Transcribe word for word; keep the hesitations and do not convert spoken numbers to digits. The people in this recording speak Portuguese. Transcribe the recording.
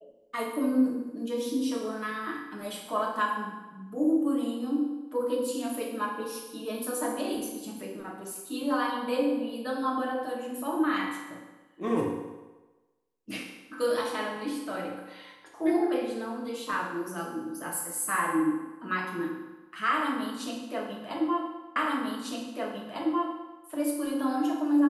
Aí, como um dia a gente chegou na, na escola, tava um burburinho, porque tinha feito uma pesquisa, a gente só sabia isso, que tinha feito uma pesquisa lá indevida no laboratório de informática. Hum. Acharam no histórico. Como eles não deixavam os alunos acessarem a máquina, raramente tinha que ter alguém, era uma, raramente tinha que ter alguém, era uma frescura, então não tinha como eles